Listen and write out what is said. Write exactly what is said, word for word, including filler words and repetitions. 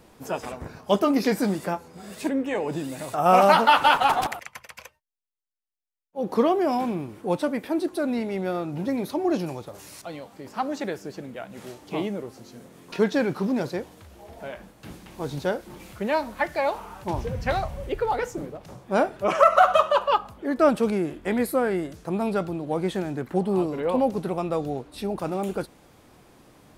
진짜 잘합니다. 어떤 게 싫습니까? 싫은 게 어디 있나요? 아. 어 그러면 어차피 편집자님이면 문쟁님 선물해 주는 거잖아. 아니요, 사무실에 쓰시는 게 아니고 개인으로 쓰시는. 결제를 그분이 하세요? 네. 아 진짜요? 그냥 할까요? 어. 제가 입금하겠습니다. 네? 일단 저기 엠에스아이 담당자분 와 계시는데 보드 아, 토마호크 들어간다고 지원 가능합니까?